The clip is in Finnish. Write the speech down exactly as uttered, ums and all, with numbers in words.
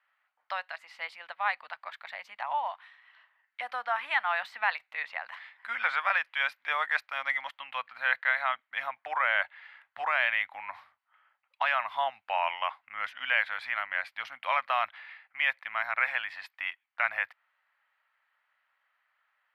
toivottavasti se ei siltä vaikuta, koska se ei siitä ole. Ja tota, hienoa, jos se välittyy sieltä. Kyllä se välittyy ja sitten oikeastaan jotenkin musta tuntuu, että se ehkä ihan, ihan puree, puree niin kuin ajan hampaalla myös yleisöä siinä mielessä, että jos nyt aletaan miettimään ihan rehellisesti tämän hetken